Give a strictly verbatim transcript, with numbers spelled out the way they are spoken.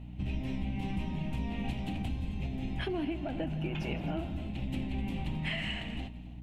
हमारी मदद कीजिए माँ।